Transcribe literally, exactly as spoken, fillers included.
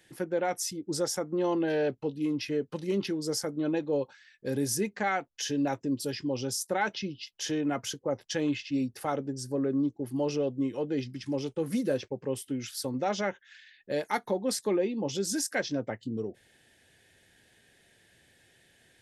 Federacji uzasadnione podjęcie, podjęcie uzasadnionego ryzyka, czy na tym coś może stracić, czy na przykład część jej twardych zwolenników może od niej odejść, być może to widać po prostu już w sondażach, a kogo z kolei może zyskać na takim ruchu.